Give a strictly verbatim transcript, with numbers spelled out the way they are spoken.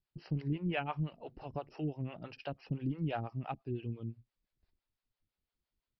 von linearen Operatoren anstatt von linearen Abbildungen.